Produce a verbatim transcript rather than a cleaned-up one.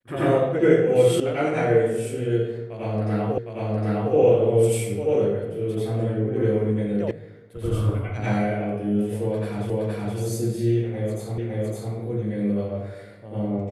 啊，对，我是安排为去呃拿货呃拿货然后取货的人，就是相当于物流里面的人，就是安排呃比如说卡说卡车司机，还有仓还有仓库里面的。